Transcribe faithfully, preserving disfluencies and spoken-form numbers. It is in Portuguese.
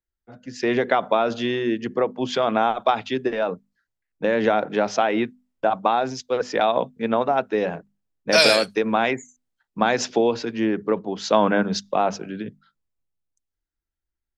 que seja capaz de, de propulsionar a partir dela, né? Já, já sair da base espacial e não da Terra, né? É. Para ela ter mais, mais força de propulsão, né? No espaço, eu diria.